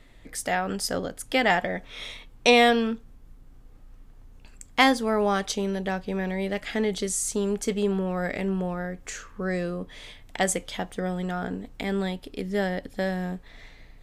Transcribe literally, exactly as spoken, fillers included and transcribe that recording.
down, so let's get at her. And as we're watching the documentary, that kind of just seemed to be more and more true as it kept rolling on. And like the the